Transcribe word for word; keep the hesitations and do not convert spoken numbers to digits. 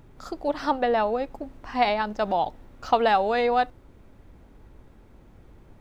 คือกูทำไปแล้วเว้ยกูพยายามจะบอกเขาแล้วเว้ยว่า